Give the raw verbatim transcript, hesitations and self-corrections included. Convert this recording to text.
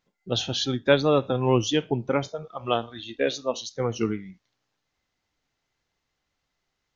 Les facilitats de la tecnologia contrasten amb la rigidesa del sistema jurídic.